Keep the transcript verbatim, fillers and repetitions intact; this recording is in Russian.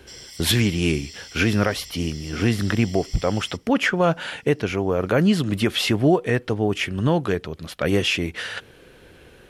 зверей, жизнь растений, жизнь грибов, потому что почва – это живой организм, где всего этого очень много, это вот настоящий